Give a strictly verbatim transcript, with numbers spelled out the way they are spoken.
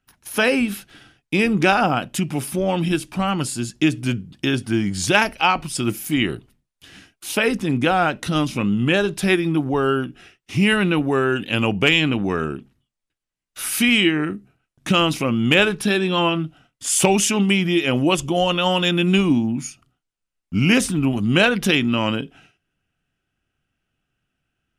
faith in God to perform his promises is the, is the exact opposite of fear. Faith in God comes from meditating the word, hearing the word, and obeying the word. Fear comes from meditating on social media and what's going on in the news, listening to it, meditating on it,